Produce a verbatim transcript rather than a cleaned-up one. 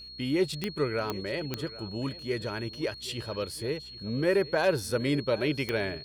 P H D programme میں مجھے قبول کیے جانے کی اچھی خبر سے میرے پیر زمین پر نہیں ٹک رہے ہیں۔